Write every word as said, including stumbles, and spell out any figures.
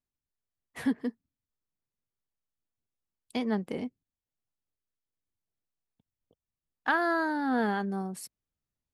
え、なんて？あー、あの、ス